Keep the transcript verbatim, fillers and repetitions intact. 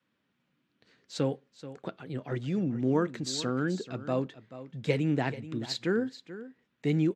So, so you know, are you more concerned about getting that booster than you